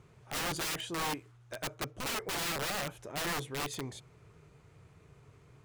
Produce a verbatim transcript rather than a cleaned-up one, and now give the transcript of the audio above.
I was actually, at the point when I left, I was racing